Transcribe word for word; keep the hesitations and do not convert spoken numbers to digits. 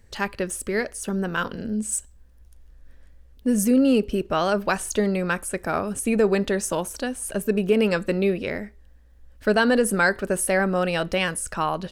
protective spirits from the mountains. The Zuni people of western New Mexico see the winter solstice as the beginning of the new year. For them, it is marked with a ceremonial dance called